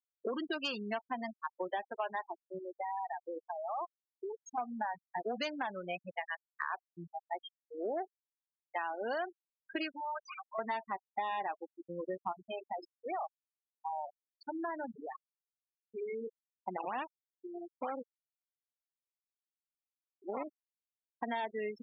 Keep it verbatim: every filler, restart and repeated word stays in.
오른쪽에 입력하는 값보다 크거나 같습니다. 라고 해서요. 오천만, 아, 오백만 원에 해당하는 값 입력하시고, 그 다음, 그리고 작거나 같다라고 부등호를 선택하시고요. 어, 천만 원 이하. 그, 하나, 둘, 셋, 넷, 하나, 둘, 셋,